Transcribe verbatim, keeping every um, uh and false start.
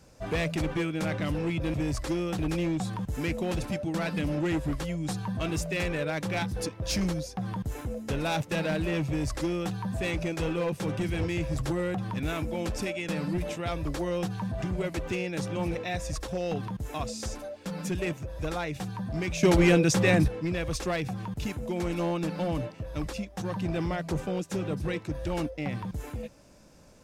Back in the building like I'm reading this good in the news. Make all these people write them rave reviews. Understand that I got to choose. The life that I live is good. Thanking the Lord for giving me his word. And I'm gonna take it and reach around the world. Do everything as long as he's called us to live the life. Make sure we understand we never strive. Keep going on and on. And keep rocking the microphones till the break of dawn. And